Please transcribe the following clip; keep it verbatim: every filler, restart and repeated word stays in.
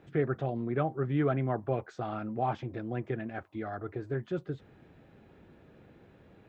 newspaper told them, we don't review any more books on Washington, Lincoln, and F D R because they're just as